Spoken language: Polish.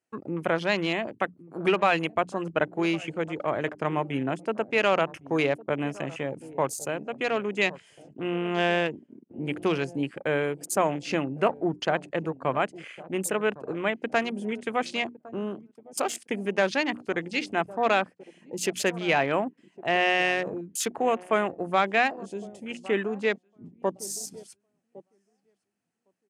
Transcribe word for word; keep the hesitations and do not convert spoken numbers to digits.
wrażenie, tak globalnie patrząc, brakuje, jeśli chodzi o elektromobilność. To dopiero raczkuje w pewnym sensie w Polsce. Dopiero ludzie, mm, e, niektórzy z nich e, chcą się douczać, edukować. Więc Robert, moje pytanie brzmi, czy właśnie mm, coś w tych wydarzeniach, które gdzieś na forach się przewijają, e, przykuło Twoją uwagę, że rzeczywiście ludzie pod